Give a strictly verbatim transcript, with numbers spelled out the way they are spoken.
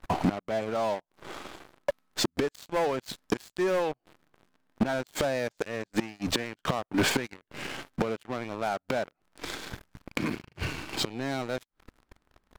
Not bad at all. It's a bit slow. It's, it's still not as fast as the James Carpenter figure, but it's running a lot better. So now let's